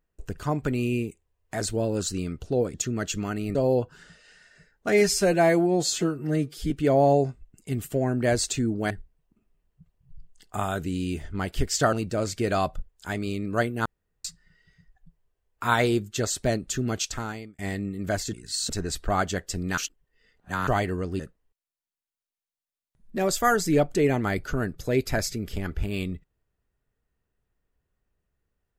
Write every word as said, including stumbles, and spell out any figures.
the company as well as the employee. Too much money. So, like I said, I will certainly keep you all informed as to when uh, the my Kickstarter does get up. I mean, right now, I've just spent too much time and invested into this project to not, not try to release it. Now, as far as the update on my current playtesting campaign,